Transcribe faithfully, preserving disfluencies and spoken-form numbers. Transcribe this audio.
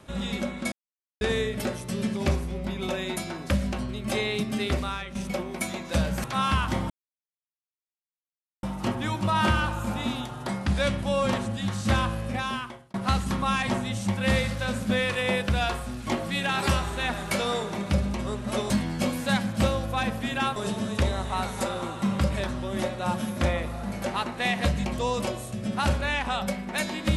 Do novo milênio, ninguém tem mais dúvidas. Mar, e o mar, sim, depois de encharcar as mais estreitas veredas, virará sertão. O sertão vai virar manhã, razão, rebanho da fé, a terra é de todos, a terra é de ninguém.